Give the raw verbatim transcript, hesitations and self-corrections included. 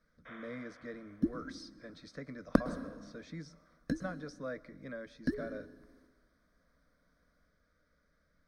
May is getting worse, and she's taken to the hospital. So she's, it's not just like, you know, she's got a